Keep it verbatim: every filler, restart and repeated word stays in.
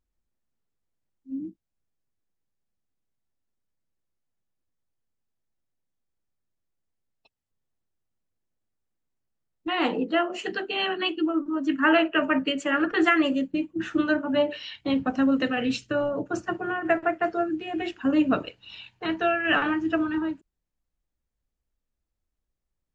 হুম। হ্যাঁ, এটা অবশ্য তোকে মানে কি বলবো যে ভালো একটা অফার দিয়েছে। আমরা তো জানি যে তুই খুব সুন্দরভাবে আহ, কথা বলতে পারিস, তো উপস্থাপনার ব্যাপারটা তোর দিয়ে বেশ ভালোই হবে। আহ, তোর আমার যেটা মনে হয়